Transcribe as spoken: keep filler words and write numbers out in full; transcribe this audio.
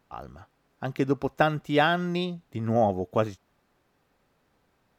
Alma. Anche dopo tanti anni, di nuovo quasi